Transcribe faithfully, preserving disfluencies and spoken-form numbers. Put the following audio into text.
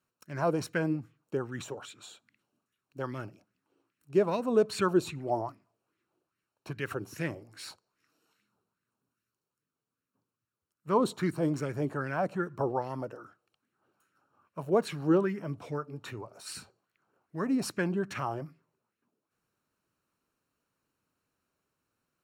and how they spend their resources, their money. Give all the lip service you want to different things. Those two things, I think, are an accurate barometer of what's really important to us. Where do you spend your time?